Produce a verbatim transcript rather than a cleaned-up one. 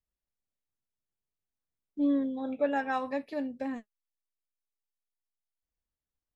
हम्म, उनको लगा होगा कि उन पे